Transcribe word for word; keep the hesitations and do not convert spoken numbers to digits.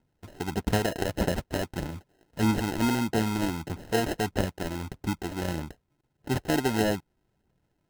for the Dakota Access Pipeline and an eminent domain to force their pipeline into people's land. This part of the road